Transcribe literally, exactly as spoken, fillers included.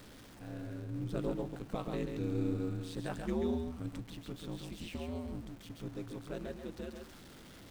Euh, nous allons donc parler de scénario, un tout petit peu de science-fiction, un tout petit peu d'exoplanète peut-être.